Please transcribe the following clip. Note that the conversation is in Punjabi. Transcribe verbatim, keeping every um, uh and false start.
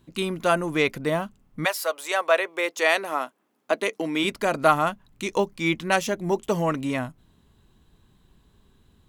ਕੀਮਤਾਂ ਨੂੰ ਵੇਖਦਿਆਂ, ਮੈਂ ਸਬਜ਼ੀਆਂ ਬਾਰੇ ਬੇਚੈਨ ਹਾਂ ਅਤੇ ਉਮੀਦ ਕਰਦਾ ਹਾਂ ਕਿ ਉਹ ਕੀਟਨਾਸ਼ਕ ਮੁਕਤ ਹੋਣਗੀਆਂ।